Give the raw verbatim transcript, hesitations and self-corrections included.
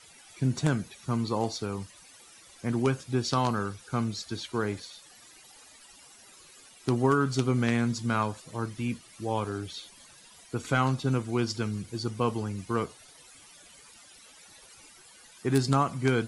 Contempt comes also, and with dishonor comes disgrace. The words of a man's mouth are deep waters. The fountain of wisdom is a bubbling brook. It is not good